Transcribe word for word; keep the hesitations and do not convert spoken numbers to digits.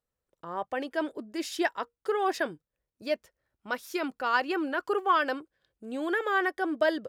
आपणिकम् उद्दिश्य अक्रोशं यत् मह्यं कार्यं न कुर्वाणं न्यूनमानकं बल्ब्